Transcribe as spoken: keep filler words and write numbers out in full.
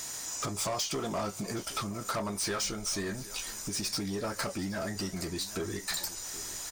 Beim Fahrstuhl im alten Elbtunnel kann man sehr schön sehen, wie sich zu jeder Kabine ein Gegengewicht bewegt.